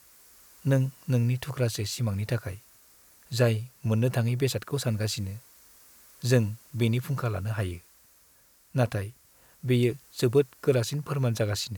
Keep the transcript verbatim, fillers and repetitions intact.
नों नोंनि थुख्रासे सिमांनि थाखाय जाय मोन्नो थाङै बेसादखौ सानगासिनो, जों बेनि फुंखा लानो हायो, नाथाय बेयो जोबोद गोरासिन फोरमान जागासिनो।